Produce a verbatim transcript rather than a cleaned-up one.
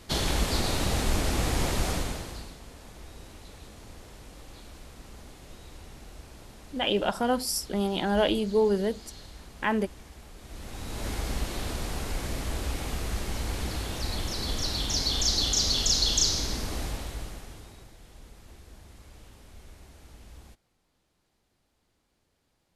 لا يبقى خلاص، يعني انا رأيي go with it. عندك.